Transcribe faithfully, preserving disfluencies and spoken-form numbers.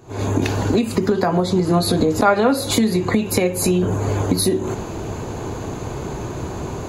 if the clothes I'm washing is not so dirty. So I'll just choose the quick thirty. It will